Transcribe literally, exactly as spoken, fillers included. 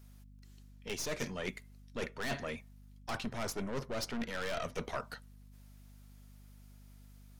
A second lake, Lake Brantley, occupies the northwestern area of the park.